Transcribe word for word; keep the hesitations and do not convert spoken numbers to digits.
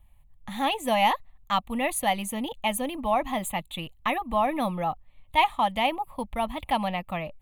হাই জয়া, আপোনাৰ ছোৱালীজনী এজনী বৰ ভাল ছাত্ৰী আৰু বৰ নম্ৰ। তাই সদায় মোক সুপ্ৰভাত কামনা কৰে।